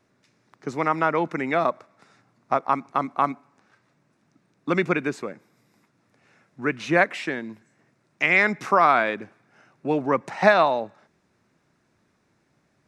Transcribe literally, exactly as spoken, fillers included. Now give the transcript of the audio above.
Because when I'm not opening up, I, I'm, I'm, I'm, let me put it this way. Rejection and pride will repel